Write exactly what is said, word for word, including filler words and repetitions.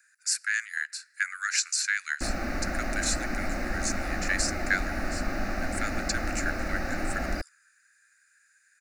The Spaniards and the Russian sailors took up their sleeping quarters in the adjacent galleries and found the temperature quite comfortable.